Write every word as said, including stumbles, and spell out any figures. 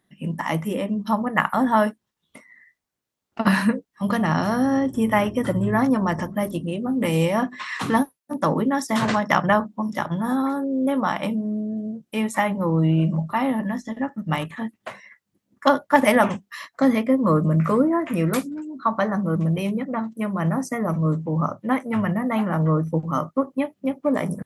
Hiện tại thì em không có nỡ thôi. Không có nỡ chia tay cái tình yêu đó, nhưng mà thật ra chị nghĩ vấn đề á, lớn tuổi nó sẽ không quan trọng đâu. Quan trọng nó, nếu mà em yêu sai người một cái là nó sẽ rất là mệt thôi. Có có thể là có thể cái người mình cưới á, nhiều lúc không phải là người mình yêu nhất đâu, nhưng mà nó sẽ là người phù hợp, nó nhưng mà nó đang là người phù hợp tốt nhất nhất với lại